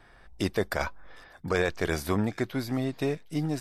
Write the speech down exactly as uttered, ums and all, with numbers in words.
И така, бъдете разумни като змиите и не